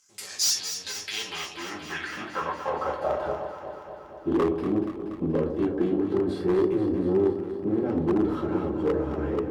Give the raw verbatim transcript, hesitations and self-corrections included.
Gas cylinder کے معمول بل کی توقع کرتا تھا، لیکن بڑھتی قیمتوں سے ان دنوں میرا موڈ خراب ہو رہا ہے۔